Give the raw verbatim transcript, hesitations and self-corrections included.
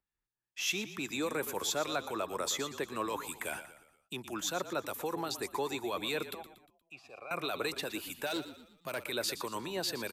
Xi pidió reforzar la colaboración tecnológica, impulsar plataformas de código abierto y cerrar la brecha digital para que las economías emergentes